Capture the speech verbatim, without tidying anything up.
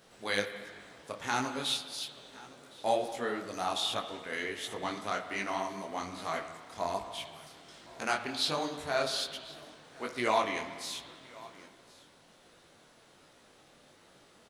with the panelists all through the last several days, the ones I've been on, the ones I've caught, and I've been so impressed with the audience.